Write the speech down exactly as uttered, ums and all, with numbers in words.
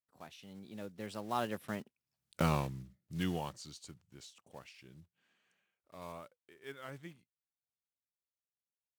question. You know, there's a lot of different um, nuances to this question. Uh, and I think